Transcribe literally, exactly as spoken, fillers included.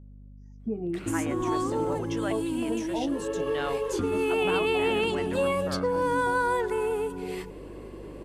Skinny. Hi, Tristan. What would you like pediatricians to know about that and when to refer?